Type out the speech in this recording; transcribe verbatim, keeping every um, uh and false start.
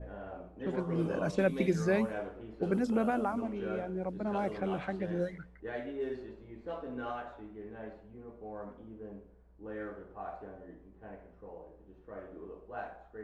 شوف ال- الاسئله بتيجي ازاي. وبالنسبه بقى للعملي يعني ربنا معاك، خلي الحاجه تدعي لك. The idea is just to use something notch so you get a nice uniform, even layer of epoxy on there. You can kind of control it. If you just try to do it with a flat scraper.